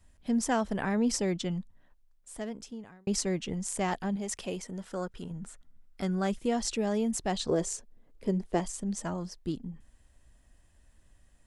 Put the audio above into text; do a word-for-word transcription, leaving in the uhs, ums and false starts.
Himself an army surgeon, seventeen army surgeons sat on his case in the Philippines, and like the Australian specialists, confessed themselves beaten.